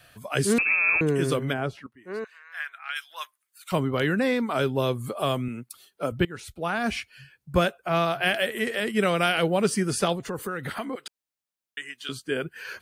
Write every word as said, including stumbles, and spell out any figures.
I still mm-hmm. is a masterpiece. Mm-hmm. And I love Call Me By Your Name. I love um, uh, Bigger Splash. But, uh, I, I, you know, and I, I want to see the Salvatore Ferragamo he just did.